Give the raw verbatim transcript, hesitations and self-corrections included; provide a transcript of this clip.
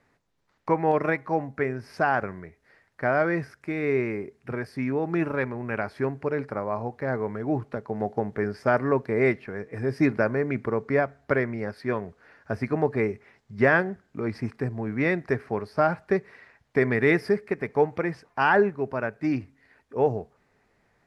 como recompensarme. Cada vez que recibo mi remuneración por el trabajo que hago, me gusta como compensar lo que he hecho. e- Es decir, dame mi propia premiación. Así como que, Jan, lo hiciste muy bien, te esforzaste, te mereces que te compres algo para ti. Ojo.